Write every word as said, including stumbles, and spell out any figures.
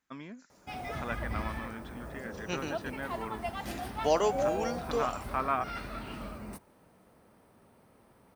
নামিয়ে থালাকে নামানো হয়েছিল, ঠিক আছে? এটা হচ্ছে চেন্নাইয়ের বড় বড় ভুল তো। থালা